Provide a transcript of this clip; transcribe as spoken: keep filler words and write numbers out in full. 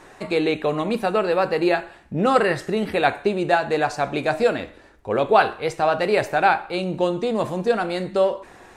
que el economizador de batería no restringe la actividad de las aplicaciones, con lo cual esta batería estará en continuo funcionamiento